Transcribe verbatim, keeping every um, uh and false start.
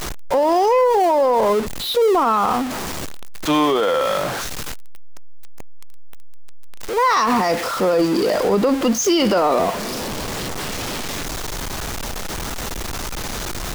哦，是吗？对。那还可以，我都不记得了。